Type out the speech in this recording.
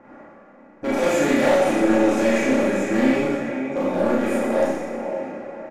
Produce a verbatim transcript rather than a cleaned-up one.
because they helped the realization of his dream, the more difficult.